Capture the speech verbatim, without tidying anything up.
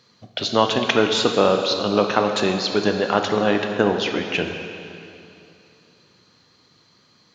Does not include suburbs and localities within the Adelaide Hills region.